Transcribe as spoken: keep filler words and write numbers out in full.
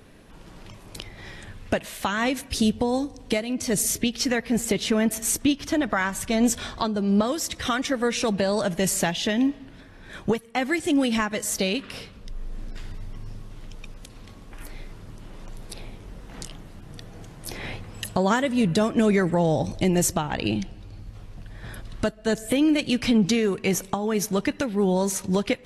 But five people getting to speak to their constituents, speak to Nebraskans on the most controversial bill of this session, with everything we have at stake, a lot of you don't know your role in this body. But the thing that you can do is always look at the rules, look at